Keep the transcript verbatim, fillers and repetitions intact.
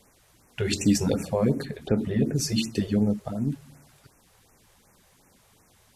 Durch diesen Erfolg etablierte sich der junge Band